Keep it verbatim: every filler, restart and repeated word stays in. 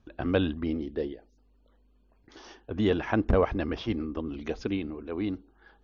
الأمل بين يديا. هذه اللي حنتها واحنا ماشيين من ضمن القصرين ولا وين